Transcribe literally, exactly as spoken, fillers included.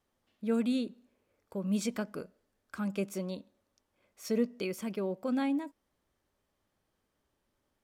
よりこう短く簡潔にするっていう作業を行いながら